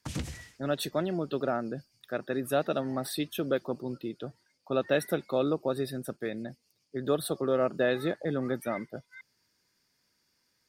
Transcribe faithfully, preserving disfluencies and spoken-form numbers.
È una cicogna molto grande, caratterizzata da un massiccio becco appuntito, con la testa e il collo quasi senza penne, il dorso color ardesia e lunghe zampe.